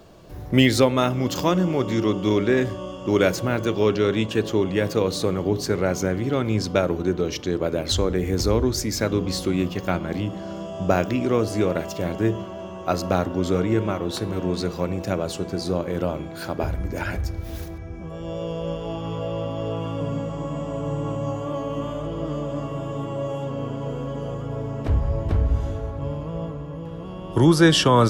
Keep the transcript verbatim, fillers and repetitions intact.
میرزا محمود خان مدیرالدوله، دولتمرد قاجاری که تولیت آستان قدس رضوی را نیز بر عهده داشته و در سال هزار و سیصد و بیست و یک قمری بقیع را زیارت کرده، از برگزاری مراسم روزه‌خوانی توسط زائران خبر می‌دهد. روز شانزده